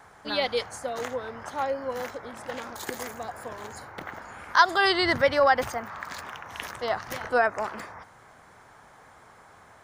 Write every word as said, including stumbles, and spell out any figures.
We edit, so um, Tyler is gonna have to do that for us. I'm gonna do the video editing. Yeah, yeah. For everyone.